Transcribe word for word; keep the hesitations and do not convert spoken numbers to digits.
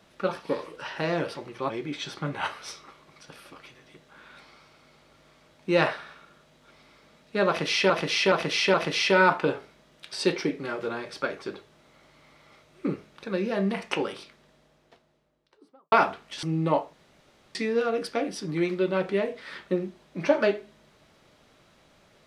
I feel like I've got hair or something. Like maybe it's just my nose. It's a fucking idiot. Yeah. Yeah, like a sharp, a sharp, a sharp, a sharper citric note than I expected. Hmm, kind of, yeah, nettly. Doesn't smell bad, just not. See that I'd expect? It's a New England I P A. And I'm trying to make